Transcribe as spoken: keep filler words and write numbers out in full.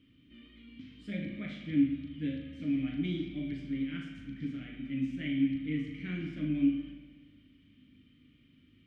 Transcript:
So the question that someone like me obviously asks, because I'm insane, is can someone